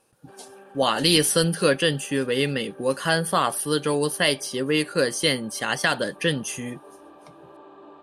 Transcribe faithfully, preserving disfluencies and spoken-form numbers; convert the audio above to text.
瓦利森特镇区为美国堪萨斯州塞奇威克县辖下的镇区。